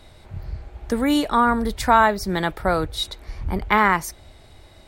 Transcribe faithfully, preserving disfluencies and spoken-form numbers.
Three armed tribesmen approached and asked